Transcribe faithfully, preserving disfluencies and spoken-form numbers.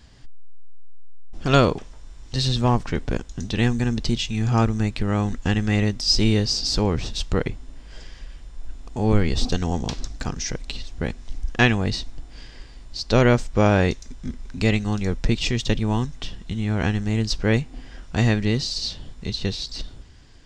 Hello, this is VovTripper, and today I'm going to be teaching you how to make your own animated C S source spray. Or just a normal Counter-Strike spray. Anyways, start off by getting all your pictures that you want in your animated spray. I have this, it's just